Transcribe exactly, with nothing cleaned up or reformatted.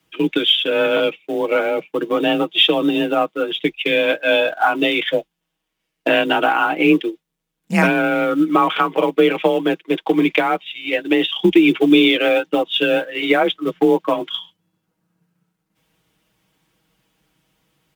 routes uh, voor, uh, voor de Bonaire. Dat is dan inderdaad een stukje uh, A negen uh, naar de A één toe. Ja. Uh, maar we gaan vooral proberen vooral met, met communicatie en de mensen goed te informeren dat ze juist aan de voorkant